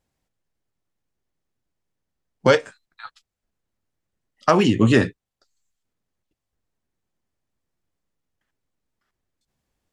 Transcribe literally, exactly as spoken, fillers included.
Ouais. Ah oui, ok.